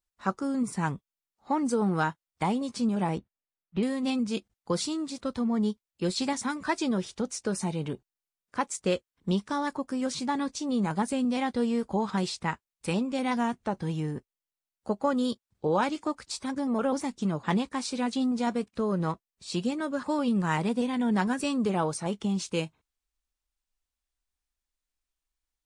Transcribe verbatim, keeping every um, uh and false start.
白雲山、本尊は大日如来。龍念寺、御神寺とともに吉田三家寺の一つとされる。かつて三河国吉田の地に長禅寺という荒廃した禅寺があったという。ここに尾張国知多郡諸崎の羽頭神社別当の重信法院があれ寺の長禅寺を再建して、